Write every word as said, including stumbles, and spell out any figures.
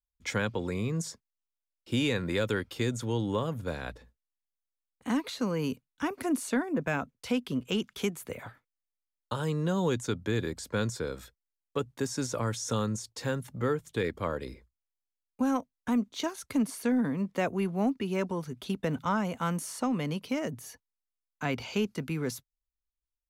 Trampolines? He and the other kids will love that. Actually, I'm concerned about taking eight kids there. I know it's a bit expensive, but this is our son's tenth birthday party. Well, I'm just concerned that we won't be able to keep an eye on so many kids. I'd hate to be responsible.